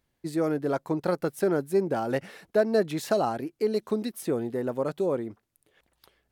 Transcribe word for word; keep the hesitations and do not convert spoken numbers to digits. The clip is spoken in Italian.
decisione della contrattazione aziendale danneggia i salari e le condizioni dei lavoratori.